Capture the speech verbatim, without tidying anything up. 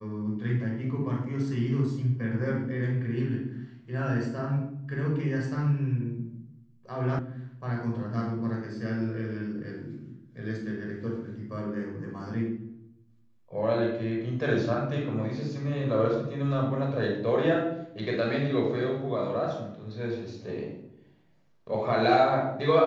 treinta y pico partidos seguidos sin perder, era increíble. Y nada, están, creo que ya están hablando para contratarlo, para que sea el, el, el, el- el este, el director principal de, de Madrid. Órale, qué, qué interesante. Y como dices, tiene, la verdad es que tiene una buena trayectoria y que también, digo, fue un jugadorazo. Entonces, este, ojalá, digo,